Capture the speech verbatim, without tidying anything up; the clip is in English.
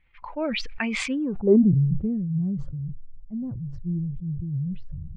Of course, I see you've mended him very nicely, and that was sweet of you, dears.